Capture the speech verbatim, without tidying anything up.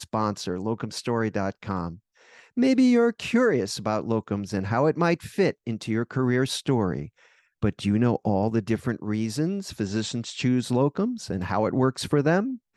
sponsor, locum story dot com. Maybe you're curious about locums and how it might fit into your career story. But do you know all the different reasons physicians choose locums and how it works for them?